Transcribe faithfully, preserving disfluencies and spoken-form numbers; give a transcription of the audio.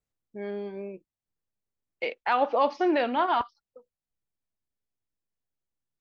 हम्म option दो ना।